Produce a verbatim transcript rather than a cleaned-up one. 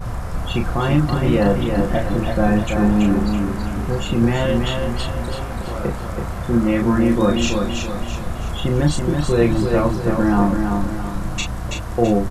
She climbed to the edge and exercised her wings until she managed to a neighboring bush. She missed the twig and fell to the ground. Old.